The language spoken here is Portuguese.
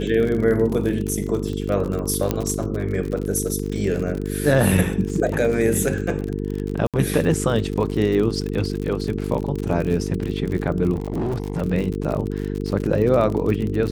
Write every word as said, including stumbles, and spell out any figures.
eu e meu irmão, quando a gente se encontra, a gente fala, não, só nossa mãe mesmo pra ter essas pias, né? É. Na cabeça. É muito interessante, porque eu, eu, eu sempre fui ao contrário, eu sempre tive cabelo curto também e tal, só que daí eu, hoje em dia eu